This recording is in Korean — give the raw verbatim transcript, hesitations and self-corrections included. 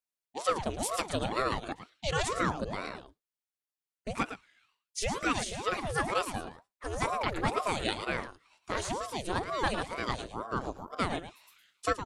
이제부터 시작되냐면 이런 식으로 끝나요. 근데 지금까지 시작을 해서 그래서 항상 깔끔하게 되는 게 아니라 다시 부수에 좋아하는 방이 나타나가지고 그 다음에 저도